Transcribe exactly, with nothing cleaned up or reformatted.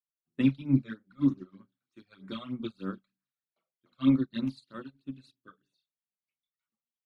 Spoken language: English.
Thinking their guru to have gone berserk, the congregants started to disperse.